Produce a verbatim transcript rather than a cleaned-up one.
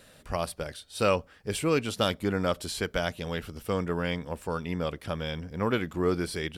prospects. So it's really just not good enough to sit back and wait for the phone to ring or for an email to come in. In order to grow this agency,